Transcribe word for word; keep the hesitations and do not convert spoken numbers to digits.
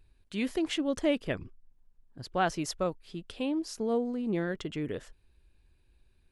Do you think she will take him?" As Blassie spoke, he came slowly nearer to Judith.